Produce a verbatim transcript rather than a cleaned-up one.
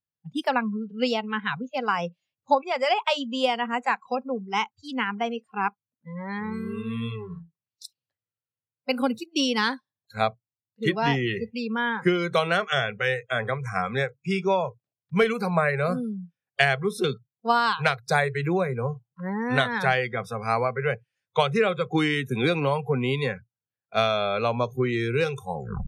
ที่กำลังเรียนมหาวิทยาลัยผมอยากจะได้ไอเดียนะคะจากโค้ชหนุ่มและพี่น้ำได้ไหมครับอ่าเป็นคนคิดดีนะครับคิดดีคิดดีมากคือตอนน้ำอ่านไปอ่านคำถามเนี่ยพี่ก็ไม่รู้ทำไมเนาะแอบรู้สึกว่าหนักใจไปด้วยเนาะหนักใจกับสภาวะไปด้วยก่อนที่เราจะคุยถึงเรื่องน้องคนนี้เนี่ยเอ่อเรามาคุยเรื่องของ